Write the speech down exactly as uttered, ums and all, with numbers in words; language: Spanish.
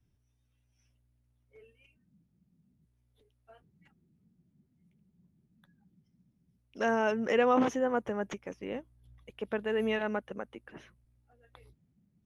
Ah, era más fácil de matemáticas, ¿sí? Eh? Hay que perder de miedo a matemáticas.